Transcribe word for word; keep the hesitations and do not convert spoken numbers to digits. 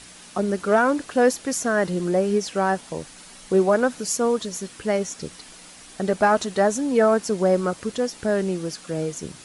On the ground close beside him lay his rifle, where one of the soldiers had placed it, and about a dozen yards away Maputa's pony was grazing.